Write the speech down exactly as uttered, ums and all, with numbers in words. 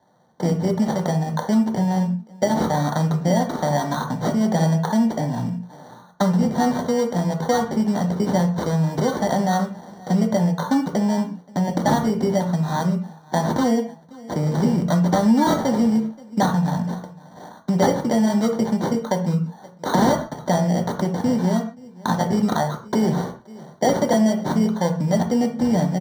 Bewege für deine KundInnen besser und wertvoller machen für deine KundInnen. Und wie kannst du deine proaktiven Akquiseaktionen so verändern, damit deine KundInnen eine klare Idee davon haben, was du für sie, und zwar nur für sie, machen kannst. Um welche deiner möglichen Zielgruppen braucht deine Expertise, aber eben auch dich. Welche deiner Zielgruppen möchte mit dir,